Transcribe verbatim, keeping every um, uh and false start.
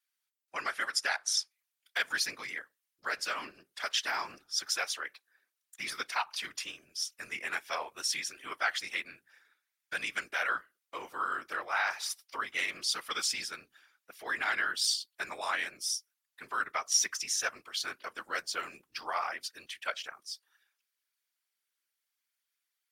One of my favorite stats, every single year, red zone, touchdown, success rate. These are the top two teams in the N F L this season who have actually, Hayden, been even better over their last three games. So for the season, the 49ers and the Lions converted about sixty-seven percent of the red zone drives into touchdowns.